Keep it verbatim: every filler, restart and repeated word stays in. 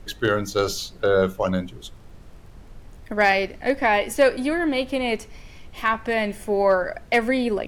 experiences uh, for an end user. Right. Okay. So you're making it happen for every like